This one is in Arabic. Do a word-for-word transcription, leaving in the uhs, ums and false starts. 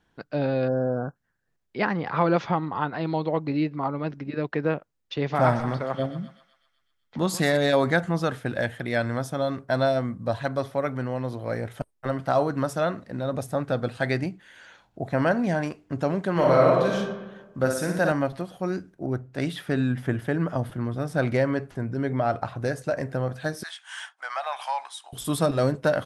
أه يعني احاول افهم عن اي موضوع جديد، معلومات جديدة وكده، شايفها احسن فاهمك بصراحة. فاهم. بص، هي هي وجهات نظر في الاخر. يعني مثلا انا بحب اتفرج من وانا صغير، فانا متعود مثلا ان انا بستمتع بالحاجه دي. وكمان يعني انت ممكن ما جربتش، بس انت لما بتدخل وتعيش في ال- في الفيلم او في المسلسل جامد، تندمج مع الاحداث، لا انت ما بتحسش بملل خالص. وخصوصا لو انت